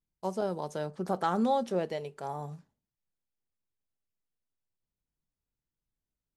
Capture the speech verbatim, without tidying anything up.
맞아요, 맞아요. 그거 다 나눠줘야 되니까.